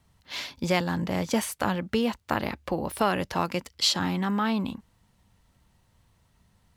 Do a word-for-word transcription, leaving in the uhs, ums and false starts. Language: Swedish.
gällande gästarbetare på företaget China Mining.